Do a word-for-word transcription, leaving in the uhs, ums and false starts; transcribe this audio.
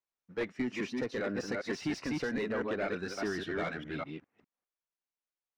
big futures ticket on the Sixers. He's concerned they don't get out of this series without Embiid.